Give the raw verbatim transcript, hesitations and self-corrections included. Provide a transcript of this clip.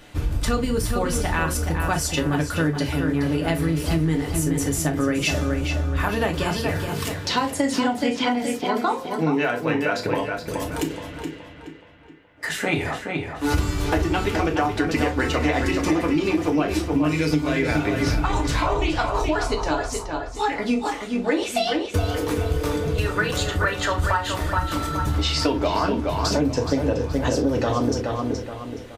Toby was forced to ask the question that occurred to him nearly every few minutes since his separation. How did I get here? Todd says you don't play tennis or golf? Mm, yeah, I play basketball. basketball. Good for you. Good for you. I did not become a doctor to get rich, okay? I did it to live a meaningful life. Money doesn't buy you happiness. Oh, Toby, of course it does. It does. What, are you, what, are you crazy? You reached Rachel Fleischl. Is she still gone? Still gone? I'm starting to think that it hasn't really gone. Is it gone? Is it gone?